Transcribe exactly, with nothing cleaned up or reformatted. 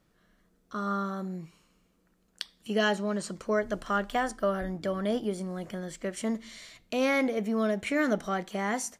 Um, if you guys want to support the podcast, go ahead and donate using the link in the description. And if you want to appear on the podcast,